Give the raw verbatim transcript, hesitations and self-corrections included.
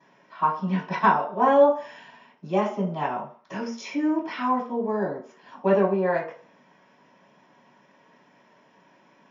Talking about, well, yes and no. Those two powerful words, whether we are